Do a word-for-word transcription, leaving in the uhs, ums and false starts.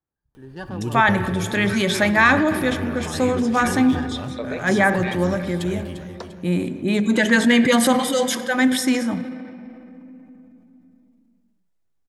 O pânico dos três dias sem água fez com que as pessoas levassem a água toda que havia. E, e muitas vezes nem pensam nos outros que também precisam.